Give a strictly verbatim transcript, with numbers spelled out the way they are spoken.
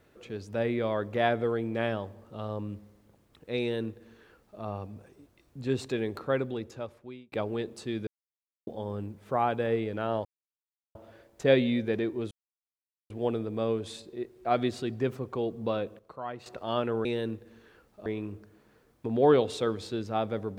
as they are gathering now. Um, and um, just an incredibly tough week. I went to the on Friday, and I'll tell you that it was one of the most, obviously difficult, but Christ-honoring memorial services I've ever